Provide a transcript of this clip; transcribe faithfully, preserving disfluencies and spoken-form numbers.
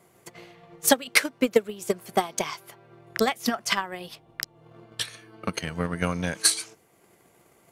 So it could be the reason for their death. Let's not tarry. Okay, where are we going next?